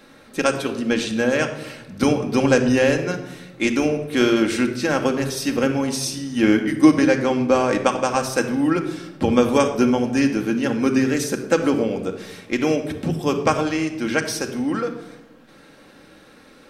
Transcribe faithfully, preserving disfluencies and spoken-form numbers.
Littérature d'imaginaire, dont, dont la mienne. Et donc, euh, je tiens à remercier vraiment ici euh, Hugo Bellagamba et Barbara Sadoul pour m'avoir demandé de venir modérer cette table ronde. Et donc, pour parler de Jacques Sadoul,